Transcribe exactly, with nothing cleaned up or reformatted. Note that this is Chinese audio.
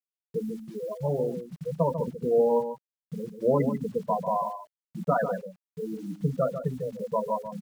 然后到时候说可能国营的爸爸不在了，所以现在现在的爸爸